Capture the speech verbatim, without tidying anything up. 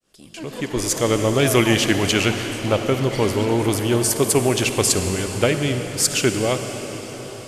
Środki pozyskane na najzdolniejszej młodzieży na pewno pozwolą rozwijać to, co młodzież pasjonuje. Dajmy im skrzydła,